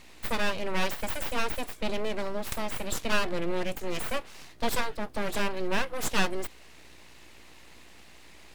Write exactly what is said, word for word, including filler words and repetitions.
Saray Üniversitesi Siyaset Bilimi ve Uluslararası İlişkiler Bölümü öğretim üyesi Doçent Doktor Can Ünver. Hoş geldiniz.